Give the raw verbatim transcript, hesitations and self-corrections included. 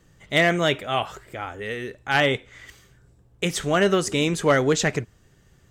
And I'm like, oh, God. It, I. It's one of those games where I wish I could